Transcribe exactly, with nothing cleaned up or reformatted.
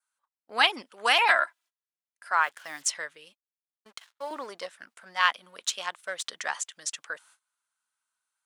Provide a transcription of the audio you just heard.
When? Where?" cried Clarence Hervey, totally different from that in which he had first addressed Mister Percy.